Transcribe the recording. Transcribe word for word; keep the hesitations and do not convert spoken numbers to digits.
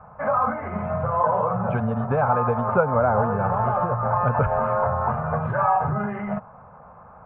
Johnny Hallyday, Harley Davidson, voilà, oui. Bien sûr.